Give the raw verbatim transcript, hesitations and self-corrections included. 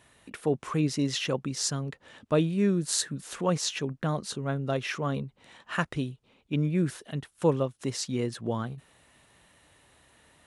Grateful praises shall be sung by youths who thrice shall dance around thy shrine, happy in youth and full of this year's wine.